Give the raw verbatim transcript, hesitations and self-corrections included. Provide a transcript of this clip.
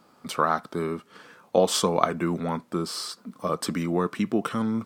interactive. Also, I do want this uh, to be where people can